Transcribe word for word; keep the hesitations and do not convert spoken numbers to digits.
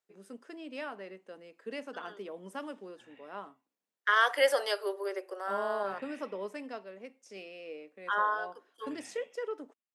무슨 큰일이야? 나 이랬더니 그래서 나한테 음. 영상을 보여준 거야. 아, 그래서 언니가 그거 보게 됐구나. 어, 그러면서 너 생각을 했지. 그래서 아, 어, 근데 실제로도